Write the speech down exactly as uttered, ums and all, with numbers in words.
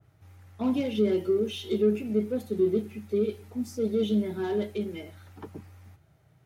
Engagé à gauche, il occupe des postes de député, conseiller général et maire.